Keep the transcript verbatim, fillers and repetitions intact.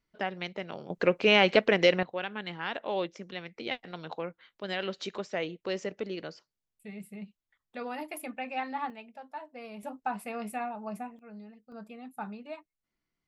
Totalmente no. Creo que hay que aprender mejor a manejar o simplemente ya no mejor poner a los chicos ahí. Puede ser peligroso. Sí, sí. Lo bueno es que siempre quedan las anécdotas de esos paseos, esa o esas reuniones que uno tiene en familia,